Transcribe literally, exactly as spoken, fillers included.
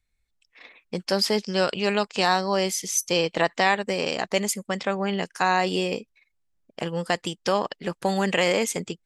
Entonces, yo, yo lo que hago es este, tratar de, apenas encuentro algo en la calle, algún gatito, los pongo en redes, en TikTok